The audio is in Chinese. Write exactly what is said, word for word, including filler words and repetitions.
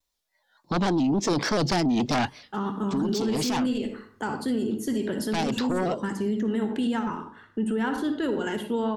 我把名字刻在你的读节上。啊啊，很多的经历导致你自己本身不舒服的话，其实就没有必要。主要是对我来说，